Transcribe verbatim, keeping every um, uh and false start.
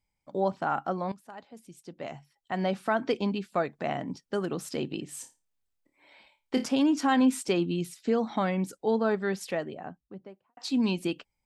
author alongside her sister Beth, and they front the indie folk band, the Little Stevies. The teeny tiny Stevies fill homes all over Australia with their catchy music